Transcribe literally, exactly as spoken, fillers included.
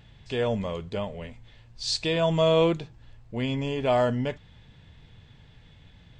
scale mode, don't we? Scale mode, we need our mix